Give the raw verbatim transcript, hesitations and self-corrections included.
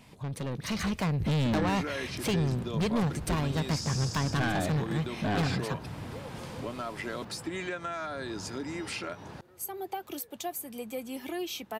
ความเจริญคล้ายๆกันแต่ว่าสิ่งยึดเหนี่ยวจิตใจจะแตกต่างกันไปตามศาสนาอย่างครับСаме так розпочався для дяді Гриші